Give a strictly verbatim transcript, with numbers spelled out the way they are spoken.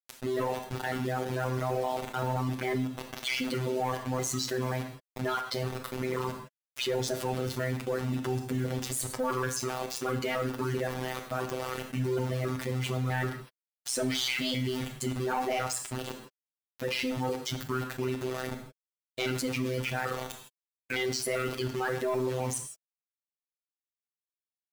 No, I'm young, no, no, all along again. She didn't want my sister like, not to clear. She also thought it was very important we both be willing to support ourselves. My dad would yell out by the line, we will never finish one round. So she did not ask me, but she wrote to Berkeley Born, and to Julia Child, and said if my dog was